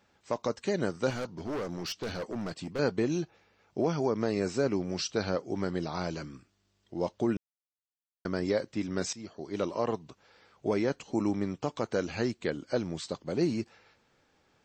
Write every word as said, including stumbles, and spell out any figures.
فقد كان الذهب هو مشتهى أمة بابل، وهو ما يزال مشتهى أمم العالم. وقلنا ما يأتي المسيح إلى الأرض ويدخل منطقة الهيكل المستقبلي،